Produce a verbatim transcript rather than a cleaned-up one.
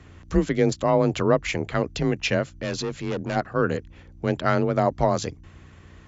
Proof against all interruption, Count Timochev, as if he had not heard it, went on without pausing.